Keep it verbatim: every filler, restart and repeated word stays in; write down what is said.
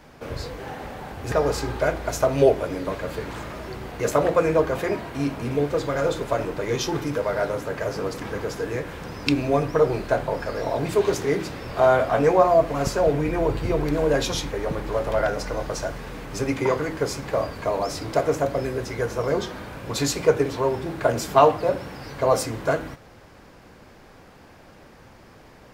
És que la ciutat està molt pendent del que fem. I està molt pendent del que fem i, i moltes vegades t'ho fan notar. Jo he sortit a vegades de casa vestit de casteller i m'ho han preguntat pel carrer. Avui feu castells? Uh, aneu a la plaça, o avui aneu aquí, o avui aneu allà. Això sí que jo m'he trobat a vegades que m'ha passat. És a dir, que jo crec que sí que, que la ciutat està pendent de xiquets de Reus. Potser sí que tens raó tu, que ens falta que la ciutat